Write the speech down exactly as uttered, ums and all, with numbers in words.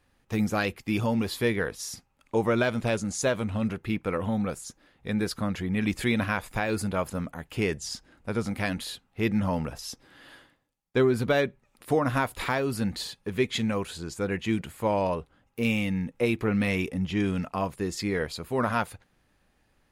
things like the homeless figures. Over eleven thousand seven hundred people are homeless in this country. Nearly three and a half thousand of them are kids. That doesn't count hidden homeless. There was about four and a half thousand eviction notices that are due to fall in April, May and June of this year. So four and a half